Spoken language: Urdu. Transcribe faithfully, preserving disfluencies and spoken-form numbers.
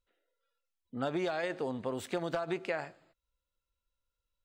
نبی آئے تو ان پر اس کے مطابق کیا ہے۔